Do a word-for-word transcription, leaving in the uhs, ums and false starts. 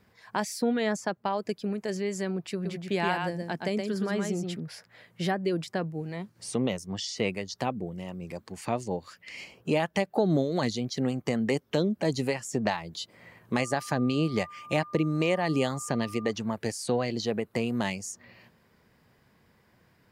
assumem essa pauta que muitas vezes é motivo de, de piada, piada, até, até entre os mais, mais íntimos. íntimos. Já deu de tabu, né? Isso mesmo, chega de tabu, né, amiga? Por favor. E é até comum a gente não entender tanta diversidade. Mas a família é a primeira aliança na vida de uma pessoa L G B T I mais.